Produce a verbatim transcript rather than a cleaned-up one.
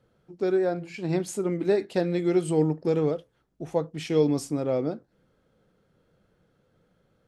Zorlukları yani düşün, hamsterın bile kendine göre zorlukları var. Ufak bir şey olmasına rağmen.